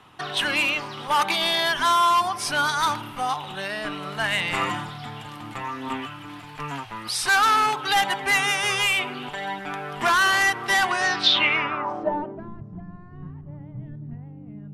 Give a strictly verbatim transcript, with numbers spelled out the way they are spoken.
Dream walking on some falling land. So glad to be right there with you.